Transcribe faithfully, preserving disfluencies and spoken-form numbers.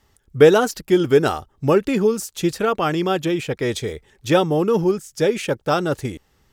Ballast kill વિના, multihulls છીછરા પાણીમાં જઈ શકે છે, જ્યાં મોનોહુલ્સ જઈ શકતા નથી.